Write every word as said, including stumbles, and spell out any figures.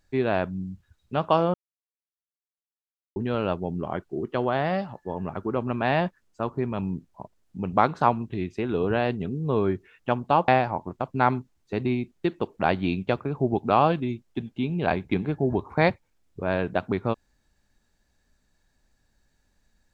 khi là nó có cũng như là vòng loại của châu Á hoặc vòng loại của Đông Nam Á. Sau khi mà mình bắn xong thì sẽ lựa ra những người trong top ba hoặc là top năm sẽ đi tiếp tục đại diện cho cái khu vực đó, đi chinh chiến với lại những cái khu vực khác. Và đặc biệt hơn